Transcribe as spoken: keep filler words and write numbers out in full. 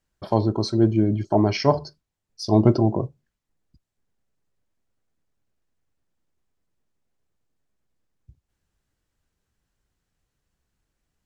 à force de consommer du, du format short, c'est embêtant, quoi.